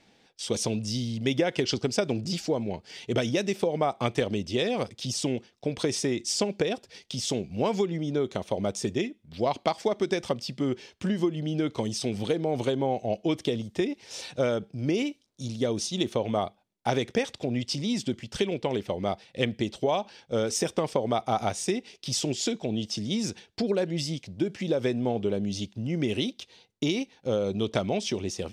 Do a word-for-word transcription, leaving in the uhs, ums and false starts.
soixante-dix mégas, quelque chose comme ça, donc dix fois moins. Et ben, il y a des formats intermédiaires qui sont compressés sans perte, qui sont moins volumineux qu'un format de C D, voire parfois peut-être un petit peu plus volumineux quand ils sont vraiment, vraiment en haute qualité. Euh, mais il y a aussi les formats avec perte qu'on utilise depuis très longtemps, les formats M P trois, euh, certains formats A A C, qui sont ceux qu'on utilise pour la musique depuis l'avènement de la musique numérique et euh, notamment sur les services